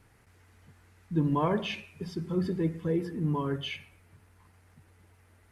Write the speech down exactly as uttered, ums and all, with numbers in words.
The march is supposed to take place in March.